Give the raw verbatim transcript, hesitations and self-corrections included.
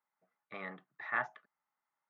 and past